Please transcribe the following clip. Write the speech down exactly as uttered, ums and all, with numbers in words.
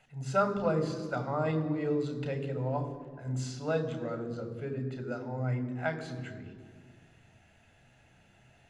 In some places the hind wheels are taken off and sledge runners are fitted to the hind axletree.